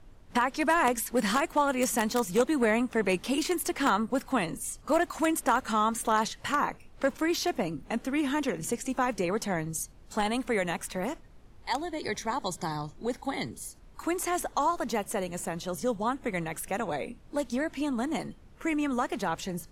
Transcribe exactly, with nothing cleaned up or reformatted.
Pack your bags with high-quality essentials you'll be wearing for vacations to come with Quince. Go to quince.com slash pack for free shipping and three sixty-five day returns. Planning for your next trip? Elevate your travel style with Quince. Quince has all the jet-setting essentials you'll want for your next getaway, like European linen, premium luggage options,